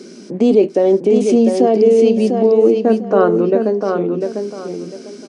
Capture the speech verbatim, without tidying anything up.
Directamente sí sale David Bowie cantando la canción.